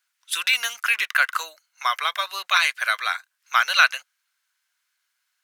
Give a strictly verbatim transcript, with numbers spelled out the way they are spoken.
जुदि नों क्रेडिट कार्डखौ माब्लाबाबो बाहायफेराब्ला मानो लादों?